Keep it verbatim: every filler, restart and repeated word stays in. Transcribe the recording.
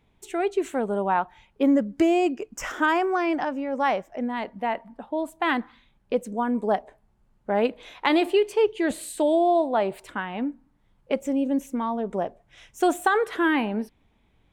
destroyed you for a little while. In the big timeline of your life, in that, that whole span, it's one blip, right? And if you take your soul lifetime, it's an even smaller blip. So sometimes